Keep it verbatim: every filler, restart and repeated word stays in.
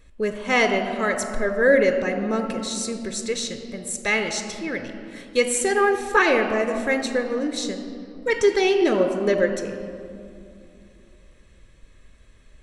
with head and hearts perverted by monkish superstition and Spanish tyranny, yet set on fire by the French Revolution. What do they know of liberty?